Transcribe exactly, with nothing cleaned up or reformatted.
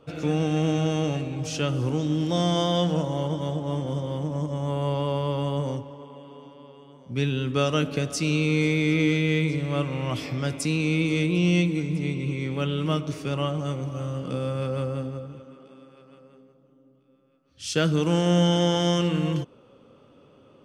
شهر الله بالبركة والرحمة والمغفرة، شهر